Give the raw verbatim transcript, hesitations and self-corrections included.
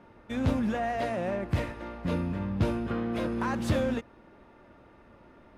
You lack. I truly